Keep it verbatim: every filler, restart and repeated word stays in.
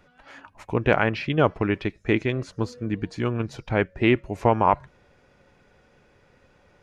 Aufgrund der Ein-China-Politik Pekings mussten die Beziehungen zu Taipeh pro forma ab